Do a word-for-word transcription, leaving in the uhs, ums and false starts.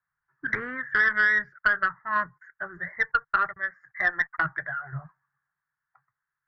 These rivers are the haunts of the hippopotamus and the crocodile.